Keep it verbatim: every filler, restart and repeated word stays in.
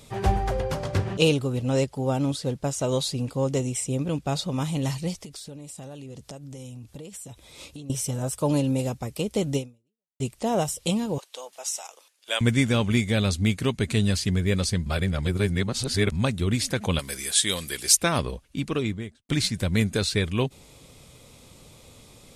El gobierno de Cuba anunció el pasado cinco de diciembre un paso más en las restricciones a la libertad de empresa, iniciadas con el megapaquete de medidas dictadas en agosto pasado. La medida obliga a las micro, pequeñas y medianas empresas a ser mayorista con la mediación del Estado y prohíbe explícitamente hacerlo